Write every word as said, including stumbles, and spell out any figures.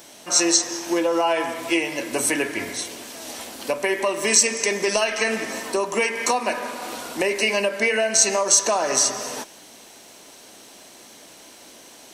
will arrive in the Philippines. The papal visit can be likened to a great comet making an appearance in our skies